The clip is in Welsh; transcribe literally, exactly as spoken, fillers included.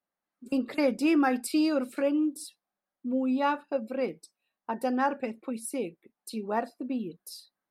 Fi'n credu mai ti yw'r ffrind mwyaf hyfryd, a dyna'r peth pwysig, ti werth y byd.